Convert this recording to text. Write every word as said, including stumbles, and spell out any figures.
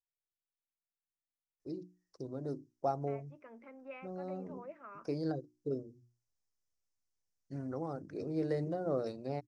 Ý, thì mới được qua À, môn. chỉ cần tham gia có đi Nó thôi họ. kiểu như là trường, ừ, đúng rồi, kiểu như lên đó rồi nghe